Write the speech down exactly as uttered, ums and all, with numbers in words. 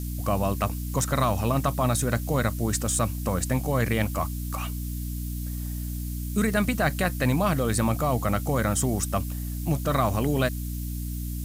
mukavalta, koska rauhalla on tapana syödä koirapuistossa toisten koirien kakkaa. Yritän pitää kättäni mahdollisimman kaukana koiran suusta, mutta rauha luulee,